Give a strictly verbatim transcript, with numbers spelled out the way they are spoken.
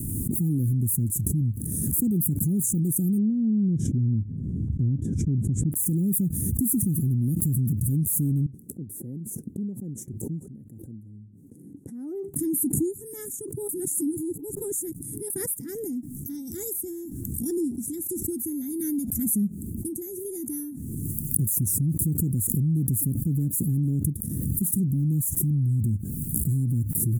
alle Hände voll zu tun. Vor dem Verkaufsstand ist eine lange Schlange. Dort stehen verschwitzte Läufer, die sich nach einem leckeren Getränk sehnen und Fans, die noch ein Stück Kuchen ergattern wollen. Paul, kannst du Kuchen nachschubhofen? Da stehen Hochmuscheln. Ja, fast alle. Hi, Eise. Ronny, ich lass dich kurz alleine an der Kasse. Bin gleich wieder da. Als die Schulglocke das Ende des Wettbewerbs einläutet, ist Rubinas Team müde, aber glücklich.